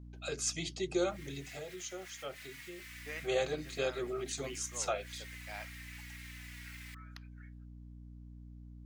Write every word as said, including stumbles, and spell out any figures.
als wichtiger militärischer Stratege während der Revolutionszeit.